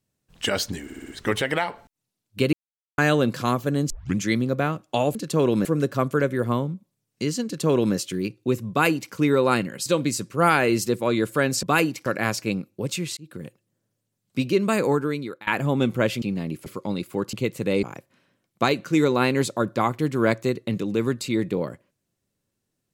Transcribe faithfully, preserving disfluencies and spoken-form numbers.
Just News. Go check it out. Getting style and confidence you've been dreaming about, all to total from the comfort of your home, isn't a total mystery with Byte clear aligners. Don't be surprised if all your friends Byte start asking, what's your secret? Begin by ordering your at-home impression ninety-five for only fourteen dollars today. Byte clear aligners are doctor-directed and delivered to your door.